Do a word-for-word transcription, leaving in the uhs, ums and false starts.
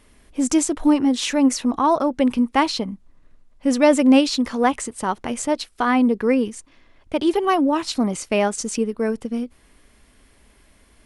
His disappointment shrinks from all open confession. His resignation collects itself by such fine degrees that even my watchfulness fails to see the growth of it.